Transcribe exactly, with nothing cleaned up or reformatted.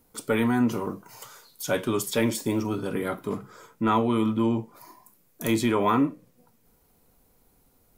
experiments or try to do strange things with the reactor. Now we will do A zero one.